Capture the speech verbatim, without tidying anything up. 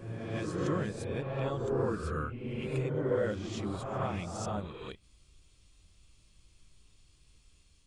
As Jonas bent down towards her, he became aware that she was crying silently.